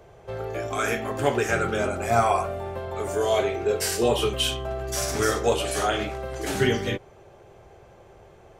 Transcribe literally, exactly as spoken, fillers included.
I, I probably had about an hour of riding that wasn't where it wasn't raining. It pretty